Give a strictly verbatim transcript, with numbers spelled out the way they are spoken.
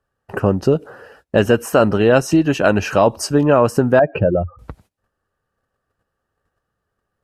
konnte, ersetzte Andreas sie durch eine Schraubzwinge aus dem Werkkeller.